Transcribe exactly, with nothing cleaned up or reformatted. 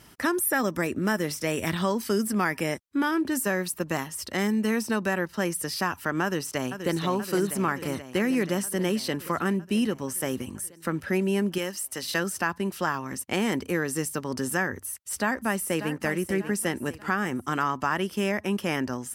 Come celebrate Mother's Day at Whole Foods Market. Mom deserves the best, and there's no better place to shop for Mother's Day Mother's than Day, Whole Mother's Foods Day, Market. They're your destination for unbeatable savings, from premium gifts to show-stopping flowers and irresistible desserts. Start by saving thirty-three percent with Prime on all body care and candles.